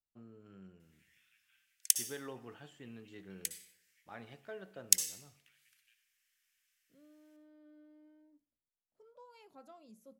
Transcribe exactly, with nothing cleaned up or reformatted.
음, 디벨롭을 할 수 있는지를 많이 헷갈렸다는 거잖아. 음, 혼동의 과정이 있었지.